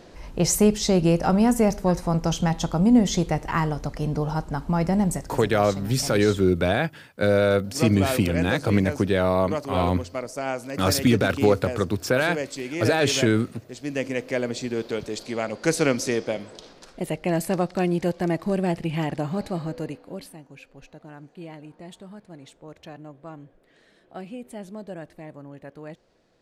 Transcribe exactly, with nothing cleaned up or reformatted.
És szépségét, ami azért volt fontos, mert csak a minősített állatok indulhatnak majd a nemzetközi. Hogy a Visszajövőbe uh, című filmnek, aminek ugye a, a, a Spielberg volt a producere, az első... És mindenkinek kellemes időtöltést kívánok. Köszönöm szépen! Ezekkel a szavakkal nyitotta meg Horváth Richárd a hatvanhatodik Országos Postagalamb kiállítást a hatvani Sportcsarnokban. A hétszáz madarat felvonultató